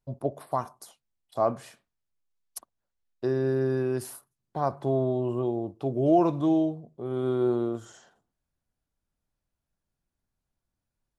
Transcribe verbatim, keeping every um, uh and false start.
um pouco farto, sabes? Eh, pá, estou gordo. eh,